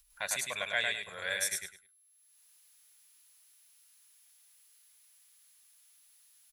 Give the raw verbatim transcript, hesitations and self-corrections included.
así por la calle, por decir.